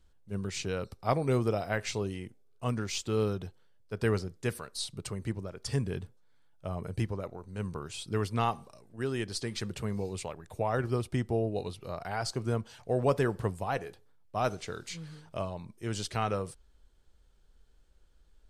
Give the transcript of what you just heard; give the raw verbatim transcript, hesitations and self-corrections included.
membership, I don't know that I actually understood that there was a difference between people that attended um, and people that were members. There was not really a distinction between what was like required of those people, what was uh, asked of them, or what they were provided by the church. Mm-hmm. Um, it was just kind of,